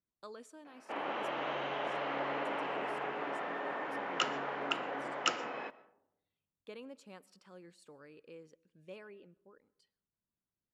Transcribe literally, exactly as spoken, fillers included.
Alyssa and I started this podcast. Getting the chance to tell your story is very important.